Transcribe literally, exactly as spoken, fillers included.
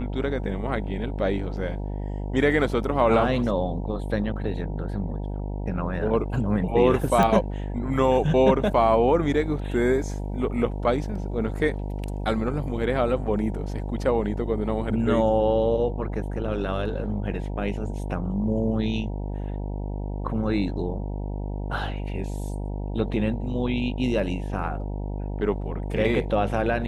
cultura que tenemos aquí en el país. O sea, mira que nosotros Ay, hablamos no, un costeño creciendo hace mucho. Qué novedad. por, No por mentiras. favor, no, por favor, mira que ustedes, lo- los paisas, bueno, es que al menos las mujeres hablan bonito, se escucha bonito cuando una mujer te dice, No, porque es que el hablado de las mujeres paisas está muy, como digo, ay, es, lo tienen muy idealizado. pero ¿por Creen que qué? todas hablan